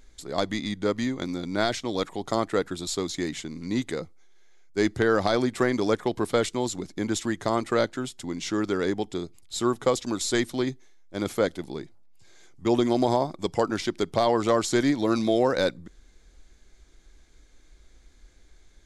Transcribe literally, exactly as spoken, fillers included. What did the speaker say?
The I B E W and the National Electrical Contractors Association, NECA. They pair highly trained electrical professionals with industry contractors to ensure they're able to serve customers safely and effectively. Building Omaha, the partnership that powers our city. Learn more at